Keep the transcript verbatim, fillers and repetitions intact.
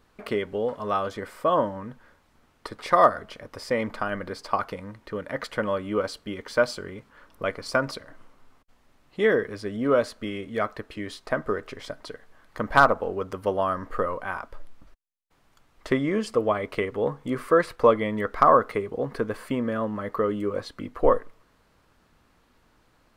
cable allows your phone to charge at the same time it is talking to an external U S B accessory like a sensor. Here is a U S B Yoctopus temperature sensor compatible with the Valarm Pro app. To use the Y cable, you first plug in your power cable to the female micro U S B port.